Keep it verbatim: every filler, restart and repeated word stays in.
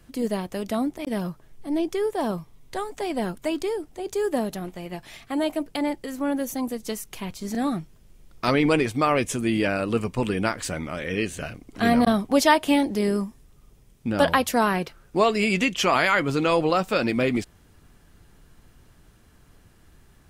do that, though, don't they, though? And they do, though. Don't they, though? They do. They do, though, don't they, though? And they comp and it is one of those things that just catches it on. I mean, when it's married to the uh, Liverpudlian accent, it is. Uh, I know. know, which I can't do. No. But I tried. Well, you, you did try. It was a noble effort, and it made me...